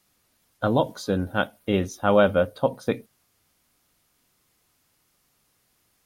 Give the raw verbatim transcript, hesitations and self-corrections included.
Alloxan is, however, toxic